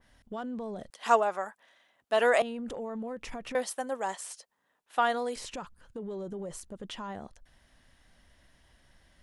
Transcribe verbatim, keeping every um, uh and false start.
One bullet, however, better aimed or more treacherous than the rest, finally struck the will-o'-the-wisp of a child.